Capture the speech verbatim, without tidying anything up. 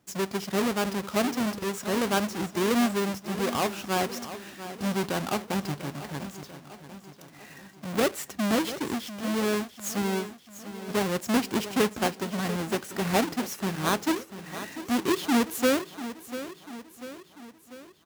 es wirklich relevanter Content ist, relevante Ideen sind, die du aufschreibst, die du dann auch weitergeben kannst. Jetzt möchte ich dir zu, ja, jetzt möchte ich dir praktisch meine sechs Geheimtipps verraten, die ich nutze,